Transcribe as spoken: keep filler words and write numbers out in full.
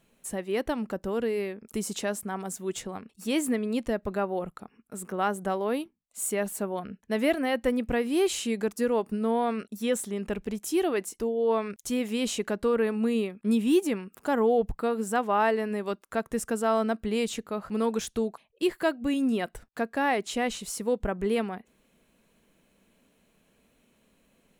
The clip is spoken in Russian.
советам, которые ты сейчас нам озвучила. Есть знаменитая поговорка «С глаз долой, с сердца вон». Наверное, это не про вещи и гардероб, но если интерпретировать, то те вещи, которые мы не видим, в коробках, завалены, вот как ты сказала, на плечиках, много штук, их как бы и нет. Какая чаще всего проблема?